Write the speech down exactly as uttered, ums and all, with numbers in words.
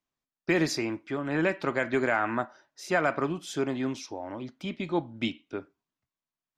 Per esempio, nell'elettrocardiogramma si ha la produzione di un suono, il tipico "beep".